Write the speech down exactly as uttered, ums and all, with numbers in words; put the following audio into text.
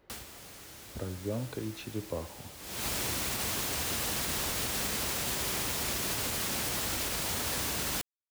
про львенка и черепаху.